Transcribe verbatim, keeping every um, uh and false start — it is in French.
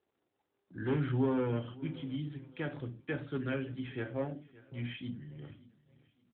Le joueur utilise quatre personnages différents du film.